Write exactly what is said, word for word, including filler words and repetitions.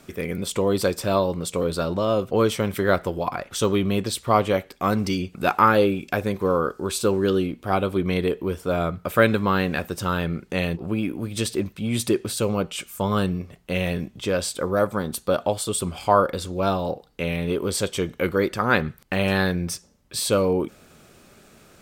And the stories I tell and the stories I love, always trying to figure out the why. So we made this project Undie that I I think we're we're still really proud of. We made it with um, a friend of mine at the time, and we we just infused it with so much fun and just irreverence, but also some heart as well. And it was such a, a great time. And so